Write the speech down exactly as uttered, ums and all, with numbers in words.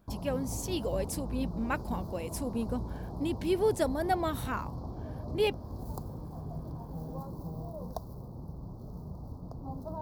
一叫阮四五个厝边毋捌看过的厝边讲，你皮肤怎么那么好？你。